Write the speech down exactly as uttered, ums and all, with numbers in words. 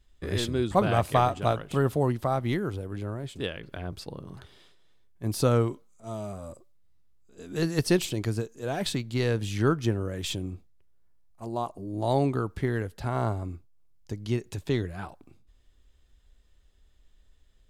it moves probably back about five, about three or four, five years every generation. Yeah, absolutely. And so uh, it, it's interesting because it, it actually gives your generation a lot longer period of time to get to figure it out.